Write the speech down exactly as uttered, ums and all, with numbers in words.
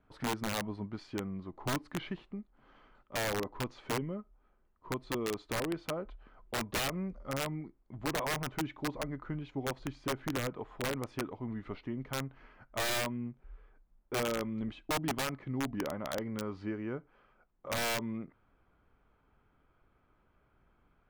gelesen habe, so ein bisschen so Kurzgeschichten äh, oder Kurzfilme, kurze Stories halt. Und dann ähm, wurde auch natürlich groß angekündigt, worauf sich sehr viele halt auch freuen, was ich halt auch irgendwie verstehen kann. Ähm, ähm, nämlich Obi-Wan Kenobi, eine eigene Serie. Ähm,